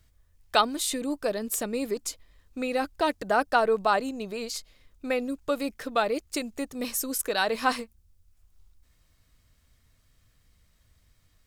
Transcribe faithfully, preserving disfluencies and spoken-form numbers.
ਕੰਮ ਸ਼ੁਰੂ ਕਰਨ ਸਮੇਂ ਵਿੱਚ ਮੇਰਾ ਘਟਦਾ ਕਾਰੋਬਾਰੀ ਨਿਵੇਸ਼ ਮੈਨੂੰ ਭਵਿੱਖ ਬਾਰੇ ਚਿੰਤਤ ਮਹਿਸੂਸ ਕਰਾ ਰਿਹਾ ਹੈ।